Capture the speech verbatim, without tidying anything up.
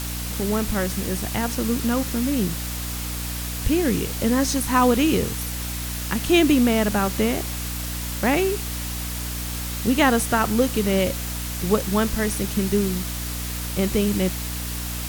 for one person is an absolute no for me. Period. And that's just how it is. I can't be mad about that, right? We got to stop looking at what one person can do and thinking that